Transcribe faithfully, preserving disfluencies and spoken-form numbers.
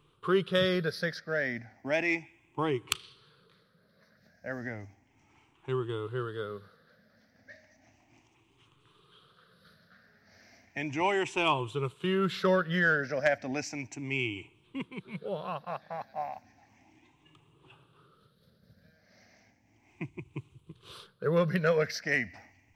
Pre-K to sixth grade. Ready? Break. There we go. Here we go, here we go. Enjoy yourselves. In a few short years, you'll have to listen to me. There will be no escape.